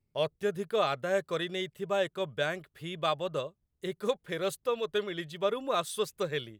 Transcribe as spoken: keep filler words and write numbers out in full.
ଅତ୍ୟଧିକ ଆଦାୟ କରିନେଇଥିବା ଏକ ବ୍ୟାଙ୍କ ଫି ବାବଦ ଏକ ଫେରସ୍ତ ମୋତେ ମିଳିଯିବାରୁ ମୁଁ ଆଶ୍ୱସ୍ତ ହେଲି।